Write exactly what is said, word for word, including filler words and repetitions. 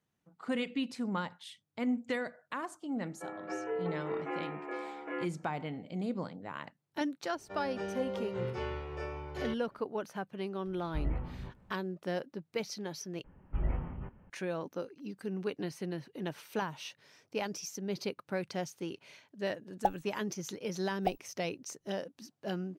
could it be too much? And they're asking themselves, you know, I think, is Biden enabling that? And just by taking a look at what's happening online and the, the bitterness and the vitriol that you can witness in a in a flash, the anti-Semitic protests, the the the, the anti-Islamic states uh, um,